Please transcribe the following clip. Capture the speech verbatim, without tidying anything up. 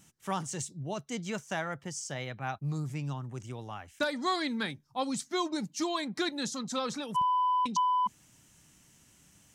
Francis, what did your therapist say about moving on with your life? They ruined me. I was filled with joy and goodness until those little